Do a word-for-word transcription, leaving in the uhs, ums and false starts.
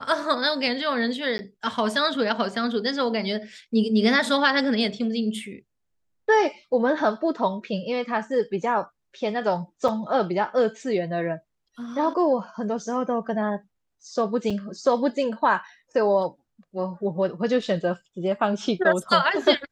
啊，那我感觉这种人确实啊好相处也好相处，但是我感觉你你跟他说话，他可能也听不进去。对，我们很不同频，因为他是比较偏那种中二、比较二次元的人，然后啊。过后我很多时候都跟他说不进说不进话，所以我我我我我就选择直接放弃是的，是的，沟通。而且